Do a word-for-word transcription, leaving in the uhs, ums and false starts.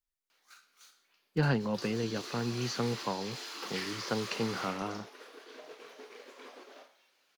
一係我畀你入返醫生房同醫生傾下啦